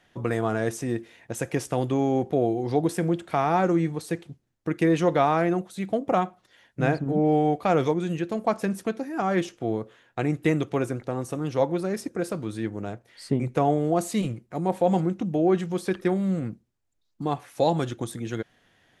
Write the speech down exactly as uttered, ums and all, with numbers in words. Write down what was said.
problema, né? Esse, essa questão do, pô, o jogo ser muito caro e você que- por querer jogar e não conseguir comprar, né? Uhum. O, cara, os jogos hoje em dia estão quatrocentos e cinquenta reais, tipo, a Nintendo, por exemplo, tá lançando jogos a esse preço abusivo, né? Sim. Então, assim, é uma forma muito boa de você ter um, uma forma de conseguir jogar.